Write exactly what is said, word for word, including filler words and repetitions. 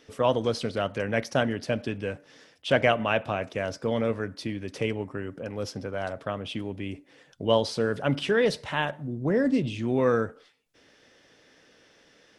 For all the listeners out there, next time you're tempted to check out my podcast, go on over to the Table Group and listen to that. I promise you will be well served. I'm curious, Pat, where did your